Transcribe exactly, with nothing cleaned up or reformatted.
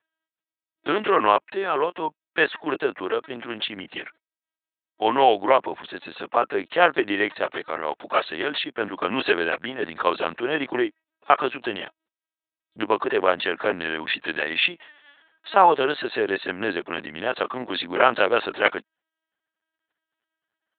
Într-o noapte a luat-o pe scurtătură printr-un cimitir. O nouă groapă fusese săpată chiar pe direcția pe care o apucase el și, pentru că nu se vedea bine din cauza întunericului, a căzut în ea. După câteva încercări nereușite de a ieși, s-a hotărât să se resemneze până dimineața, când cu siguranță avea să treacă